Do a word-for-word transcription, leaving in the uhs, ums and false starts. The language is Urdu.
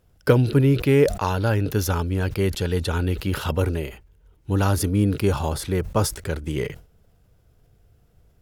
کمپنی کے اعلی انتظامیہ کے چلے جانے کی خبر نے ملازمین کے حوصلے پست کر دیے۔